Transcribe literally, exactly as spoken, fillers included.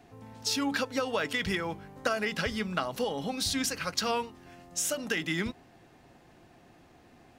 超級優惠機票帶你體驗南方航空舒適客艙，新地點